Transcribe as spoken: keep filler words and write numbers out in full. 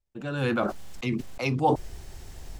ก็เลยแบบไอ้ไอ้พวก